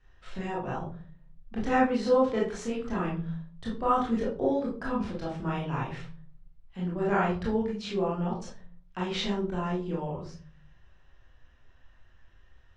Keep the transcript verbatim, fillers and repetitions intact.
Farewell. But I resolved at the same time to part with all the comfort of my life, and whether I told it you or not, I shall die yours.